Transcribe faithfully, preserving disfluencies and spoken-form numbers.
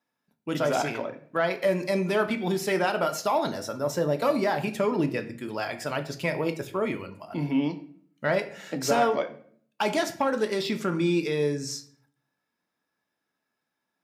which exactly. I've seen, right? And and there are people who say that about Stalinism. They'll say like, oh yeah, he totally did the gulags, and I just can't wait to throw you in one, mm-hmm. right? Exactly. So I guess part of the issue for me is